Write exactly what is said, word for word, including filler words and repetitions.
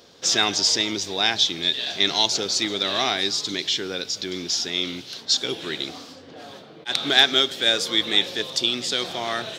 sounds the same as the last unit, and also see with our eyes to make sure that it's doing the same scope reading. At, at MoogFest, we've made fifteen so far.